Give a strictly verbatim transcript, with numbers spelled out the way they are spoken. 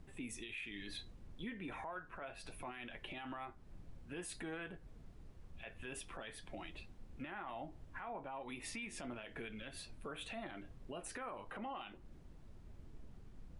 these issues, you'd be hard-pressed to find a camera this good at this price point. Now, how about we see some of that goodness firsthand? Let's go, come on!